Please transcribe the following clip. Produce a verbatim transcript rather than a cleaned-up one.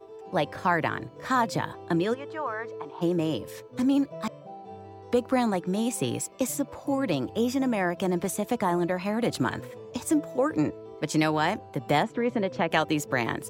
Like Cardon, Kaja, Amelia George, and Hey Mave. I mean, a big brand like Macy's is supporting Asian American and Pacific Islander Heritage Month. It's important. But you know what? The best reason to check out these brands